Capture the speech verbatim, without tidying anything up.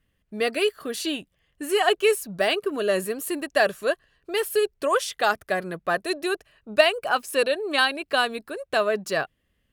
مےٚ گٔیہ خوشی ز أکس بنٛک ملٲزم سٕنٛد طرفہٕ مےٚ سۭتۍ تروٚش کتھ کرنہٕ پتہٕ دیُت بنٛک افسرن میٛانہ کامہ کُن توجہ۔